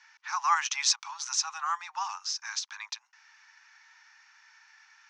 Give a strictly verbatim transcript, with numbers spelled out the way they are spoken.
How large do you suppose the Southern Army was? Asked Pennington.